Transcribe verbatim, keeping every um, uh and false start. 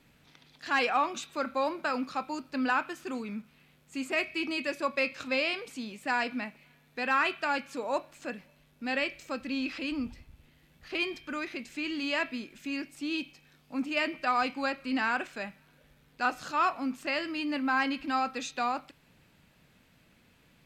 Keine Angst vor Bomben und kaputtem Lebensraum. Sie sollten nicht so bequem sein, sagt man. Bereit euch zu Opfer. Man redet von drei Kindern. Kinder brauchen viel Liebe, viel Zeit und haben euch gute Nerven. Das kann und soll meiner Meinung nach der Staat